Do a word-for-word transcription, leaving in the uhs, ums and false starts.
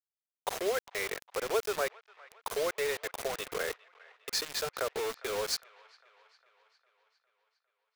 coordinated, but it wasn't like coordinated in a corny way. You see some couples, you know, it's